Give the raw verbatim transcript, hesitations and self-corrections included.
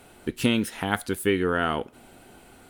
the Kings have to figure out